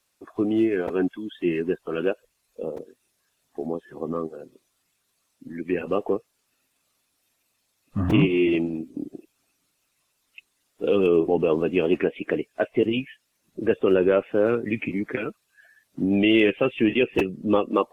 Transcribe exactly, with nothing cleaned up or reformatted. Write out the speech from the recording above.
Le premier, avant tout, c'est Gaston Lagaffe. Euh, pour moi, c'est vraiment euh, le B A B A, quoi. Mmh. Et euh, bon, ben, on va dire les classiques. Allez, Astérix, Gaston Lagaffe, hein, Lucky Luke. Hein. Mais ça, je veux dire, c'est ma, ma